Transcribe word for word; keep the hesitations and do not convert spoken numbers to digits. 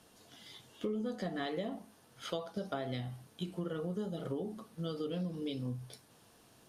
Plor de canalla, foc de palla, i correguda de ruc no duren un minut.